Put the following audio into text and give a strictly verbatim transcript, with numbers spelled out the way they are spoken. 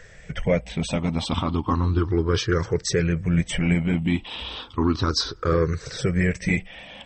თქვათ საგადასახადო კანონმდებლობაში განხორციელებული ცვლილებები, რომლითაც ზოგიერთი